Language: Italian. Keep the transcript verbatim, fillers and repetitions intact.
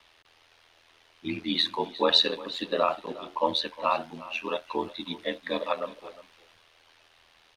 Il disco può essere considerato un concept album sui racconti di Edgar Allan Poe.